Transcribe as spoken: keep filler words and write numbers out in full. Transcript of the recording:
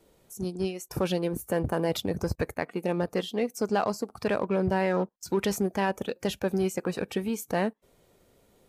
nie jest tworzeniem scen tanecznych do spektakli dramatycznych, co dla osób, które oglądają współczesny teatr też pewnie jest jakoś oczywiste.